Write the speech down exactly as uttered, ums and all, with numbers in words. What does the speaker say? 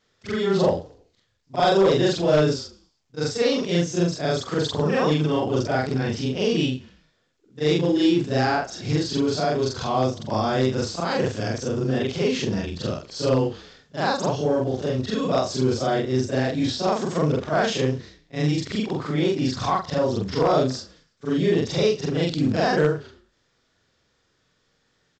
three years old. By the way, this was the same instance as Chris Cornell, even though it was back in nineteen eighty. They believed that his suicide was caused by the side effects of the medication that he took. So that's a horrible thing, too, about suicide, is that you suffer from depression, and these people create these cocktails of drugs for you to take to make you better.